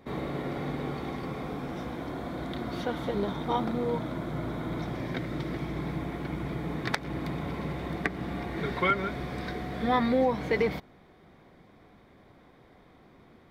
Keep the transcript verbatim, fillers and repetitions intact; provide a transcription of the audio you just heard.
Ça c'est le rameau. De quoi là? Rameau, c'est des